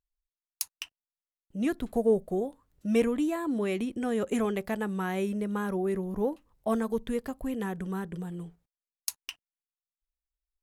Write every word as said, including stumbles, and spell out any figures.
Nĩ ũtukũ gũkũ, mĩrũri ya mweri noyo ĩronekana maĩ-inĩ ma rũĩ rũrũ, ona gũtuĩka kwĩna nduma ndumanu.